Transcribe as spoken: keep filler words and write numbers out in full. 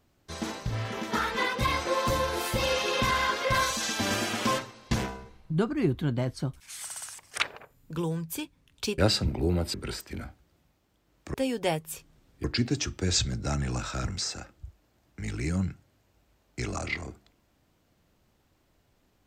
Dobro jutro, deco. Glumci čitaju. Ja sam glumac Brstina. Čitaju deci. Pročitat ću pesme Danila Harmsa. Milion i Lažov.